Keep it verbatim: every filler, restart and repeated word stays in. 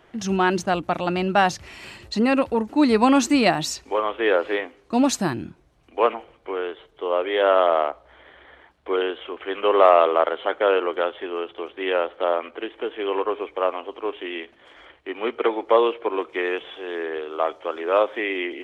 Humans del Parlament Basc. Señor Urkullu, buenos días. Buenos días, sí. ¿Cómo están? Bueno, pues todavía pues sufriendo la, la resaca de lo que han sido estos días tan tristes y dolorosos para nosotros y, y muy preocupados por lo que es eh, la actualidad y,